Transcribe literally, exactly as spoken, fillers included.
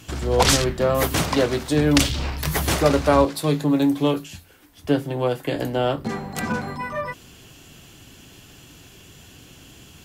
Draw. No, we don't. Yeah, we do. Got about toy coming in clutch. It's definitely worth getting that.